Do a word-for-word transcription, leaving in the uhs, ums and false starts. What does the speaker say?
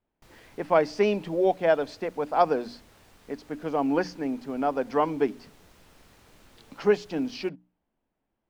If I seem to walk out of step with others, it's because I'm listening to another drumbeat. Christians should